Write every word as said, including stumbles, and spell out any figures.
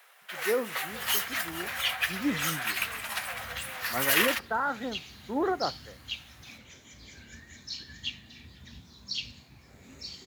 que Deus diz que é divisível. Mas aí está a aventura da fé.